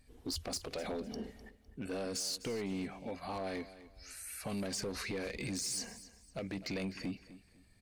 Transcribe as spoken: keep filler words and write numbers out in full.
whose passport I hold. The story of how I found myself here is a bit lengthy,